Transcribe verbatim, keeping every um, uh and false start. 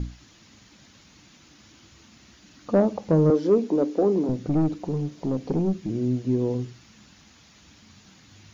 Как положить напольную плитку, смотреть видео.